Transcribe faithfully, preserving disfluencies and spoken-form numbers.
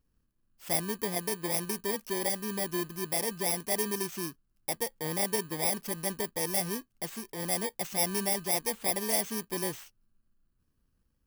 ਸਾਨੂੰ ਤੁਹਾਡੇ ਗੁਆਂਢੀ ਤੋਂ ਚੋਰਾਂ ਦੀ ਮੌਜੂਦਗੀ ਬਾਰੇ ਜਾਣਕਾਰੀ ਮਿਲੀ ਸੀ ਅਤੇ ਉਹਨਾਂ ਦੇ ਗੁਆਂਢ ਛੱਡਣ ਤੋਂ ਪਹਿਲਾਂ ਹੀ ਅਸੀਂ ਉਹਨਾਂ ਨੂੰ ਆਸਾਨੀ ਨਾਲ ਜਾ ਕੇ ਫੜ ਲਿਆ ਸੀ ਪੁਲਿਸ।